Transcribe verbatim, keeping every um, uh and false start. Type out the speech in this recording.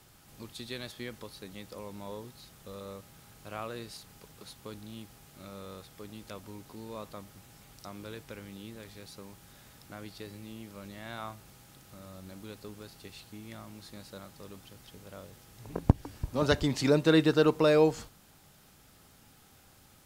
Určitě nesmíme podcenit Olomouc. Hráli spodní, spodní tabulku a tam, tam byli první, takže jsou na vítězné vlně a nebude to vůbec těžký a musíme se na to dobře připravit. No a s jakým cílem tedy jdete do playoff?